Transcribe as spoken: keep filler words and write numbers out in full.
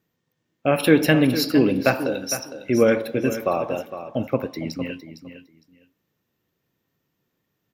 After attending school in Bathurst, he worked with his father on properties near.